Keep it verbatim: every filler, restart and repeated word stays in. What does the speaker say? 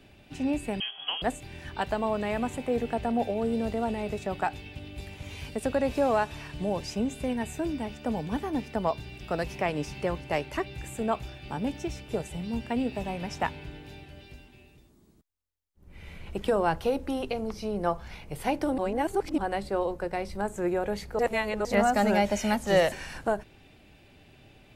に迫ります。頭を悩ませている方も多いのではないでしょうか。そこで今日はもう申請が済んだ人もまだの人もこの機会に知っておきたいタックスの豆知識を専門家に伺いました。今日は ケーピーエムジー の斉藤も稲崎にお話をお伺いします。よろしくお願いします。よろしくお願いいたします。